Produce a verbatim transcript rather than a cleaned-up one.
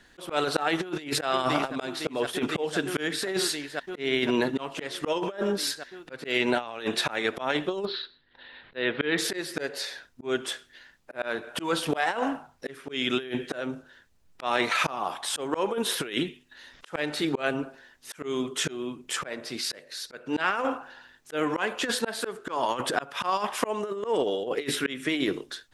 As well as I do, these are amongst the most important verses in not just Romans, but in our entire Bibles. They're verses that would uh, do us well if we learned them by heart. So Romans three, twenty-one through to twenty-six. But now the righteousness of God apart from the law is revealed,